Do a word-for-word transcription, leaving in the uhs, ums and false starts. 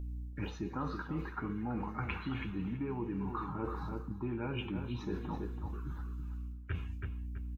Elle s'est inscrite comme membre actif des Libéraux-démocrates dès l'âge de dix-sept ans.